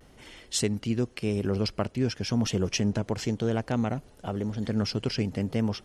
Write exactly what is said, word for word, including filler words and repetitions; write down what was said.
sentido que los dos partidos, que somos el ochenta por ciento de la Cámara, hablemos entre nosotros e intentemos